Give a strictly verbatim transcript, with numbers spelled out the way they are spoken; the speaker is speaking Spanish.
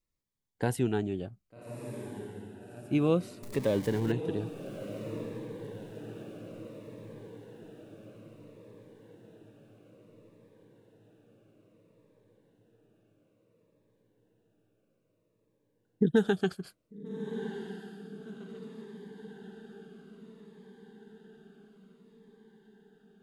Casi un año ya. ¿Y vos qué tal? ¿Tenés una historia?